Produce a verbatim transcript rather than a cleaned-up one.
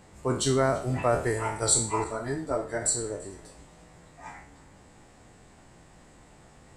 pot jugar un paper en el desenvolupament del càncer de pit.